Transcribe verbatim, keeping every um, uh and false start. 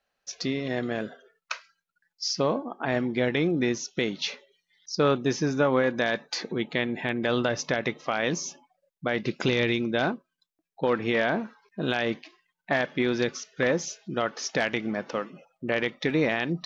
H T M L. So I am getting this page. So this is the way that we can handle the static files by declaring the code here, like app use express dot static method directory and